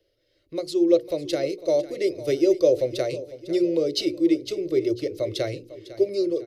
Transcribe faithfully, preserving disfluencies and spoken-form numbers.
Mặc dù luật phòng cháy có quy định về yêu cầu phòng cháy, nhưng mới chỉ quy định chung về điều kiện phòng cháy, cũng như nội